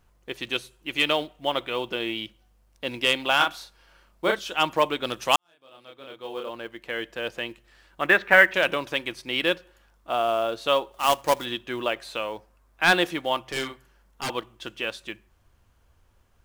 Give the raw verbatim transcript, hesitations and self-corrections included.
If you just if you don't want to go the in-game labs, which I'm probably gonna try, but I'm not gonna go it on every character. I think on this character I don't think it's needed, uh, so I'll probably do like so. And if you want to, I would suggest you